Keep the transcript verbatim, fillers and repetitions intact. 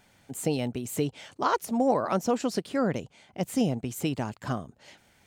C N B C. Lots more on Social Security at C N B C dot com.